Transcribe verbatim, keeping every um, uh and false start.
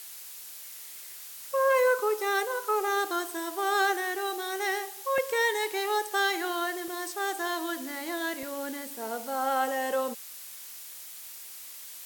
Fáj a kutyának a lába, szavale romale, úgy kell neki, hogy fájjon, más házához ne járjon, szavale rom.